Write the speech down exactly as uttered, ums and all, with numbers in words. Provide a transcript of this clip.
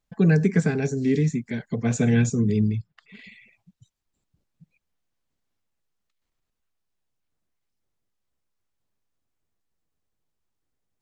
Aku nanti ke sana sendiri sih Kak, ke Pasar Ngasem ini.